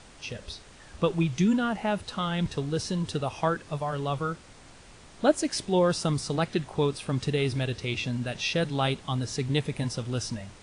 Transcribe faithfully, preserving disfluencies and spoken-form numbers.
chips. But we do not have time to listen to the heart of our lover. Let's explore some selected quotes from today's meditation that shed light on the significance of listening.